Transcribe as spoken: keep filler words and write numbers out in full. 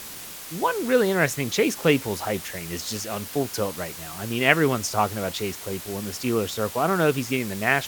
One really interesting thing, Chase Claypool's hype train is just on full tilt right now. I mean, everyone's talking about Chase Claypool in the Steelers circle. I don't know if he's getting the national